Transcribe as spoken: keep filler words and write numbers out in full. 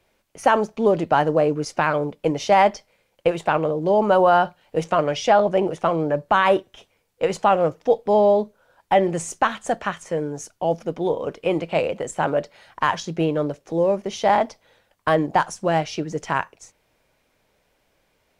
Sam's blood, by the way, was found in the shed. It was found on a lawnmower. It was found on shelving. It was found on a bike. It was found on a football. And the spatter patterns of the blood indicated that Sam had actually been on the floor of the shed. And that's where she was attacked.